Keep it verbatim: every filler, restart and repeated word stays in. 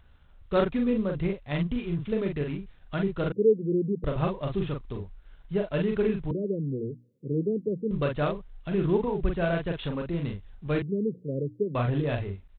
कर्क्युमिनमध्ये anti inflammatory आणि कर्करोग विरोधी प्रभाव असू शकतो. या अलीकडील पुराव्यांमुळे रोगांपासून बचाव आणि रोगउपचाराच्या क्षमतेने वैज्ञानिक स्वारस्य वाढले आहे.